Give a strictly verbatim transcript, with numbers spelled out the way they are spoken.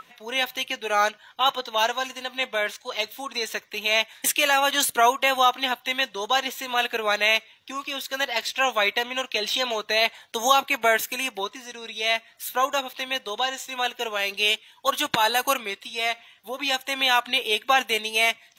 पूरे हफ्ते के दौरान आप इतवार वाले दिन अपने बर्ड्स को एग फूड दे सकते हैं। इसके अलावा जो स्प्राउट है वो आपने हफ्ते में दो बार इस्तेमाल करवाना है, क्योंकि उसके अंदर एक्स्ट्रा विटामिन और कैल्शियम होता है, तो वो आपके बर्ड्स के लिए बहुत ही जरूरी है। स्प्राउट आप हफ्ते में दो बार इस्तेमाल करवाएंगे। और जो पालक और मेथी है वो भी हफ्ते में आपने एक बार देनी है।